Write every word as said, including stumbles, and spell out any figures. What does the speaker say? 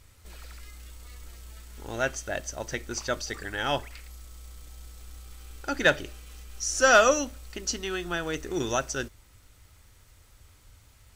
Well, that's that. I'll take this jump sticker now. Okie dokie. So, continuing my way through... Ooh, lots of...